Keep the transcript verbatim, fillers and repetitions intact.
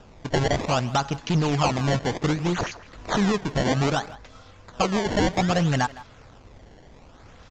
Itawakan bakit kinuha mo mo po previous, suyo kita wamuray. Pag-uusapan mo rin nga na.